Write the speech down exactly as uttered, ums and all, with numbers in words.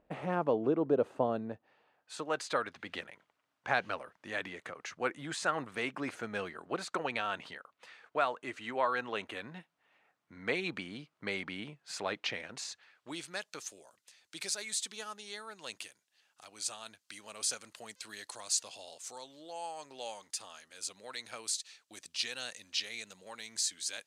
have a little bit of fun. So let's start at the beginning. Pat Miller, the Idea Coach. What you sound vaguely familiar. What is going on here? Well, if you are in Lincoln, maybe, maybe, slight chance, we've met before because I used to be on the air in Lincoln. I was on B one oh seven point three across the hall for a long, long time as a morning host with Jenna and Jay in the morning, Suzette